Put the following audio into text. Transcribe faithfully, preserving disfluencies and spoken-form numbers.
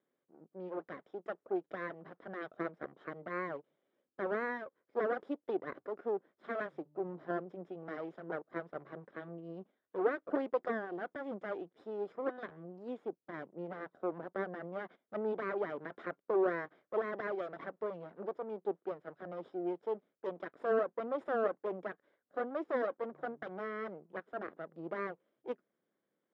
มีโอกาสที่จะคุยกันพัฒนาความสัมพันธ์ได้แต่ว่าเราว่าที่ติดอ่ะก็คือชาวราศีกุมพร้อมจริงๆไหมสำหรับความสัมพันธ์ครั้งนี้หรือว่าคุยไปก่อนแล้วตัดสินใจอีกทีช่วงหลังยี่สิบแปดมีนาคมเพราะตอนนั้นเนี่ยมันมีดาวใหญ่มาทับตัวเวลาดาวใหญ่มาทับตัวอย่างเงี้ยมันก็จะมีจุดเปลี่ยนสำคัญในชีวิตเช่นเปลี่ยนจากโสดเป็นไม่โสดเปลี่ยนจากคนไม่โสดเป็นคนแต่งงานลักษณะแบบนี้ได้อีก